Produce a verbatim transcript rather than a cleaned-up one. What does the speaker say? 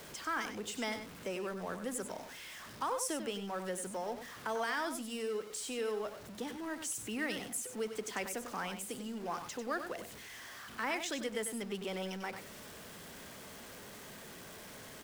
time, which meant they were more visible. Also, being more visible allows you to get more experience with the types of clients that you want to work with. I actually did this in the beginning in my